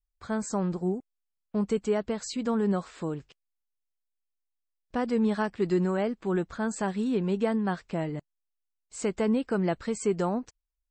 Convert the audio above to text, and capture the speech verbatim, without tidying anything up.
Prince Andrew, ont été aperçus dans le Norfolk. Pas de miracle de Noël pour le prince Harry et Meghan Markle. Cette année comme la précédente,